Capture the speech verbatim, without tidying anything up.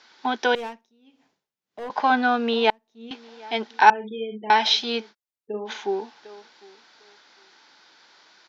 motoyaki, okonomiyaki, and agedashi dofu.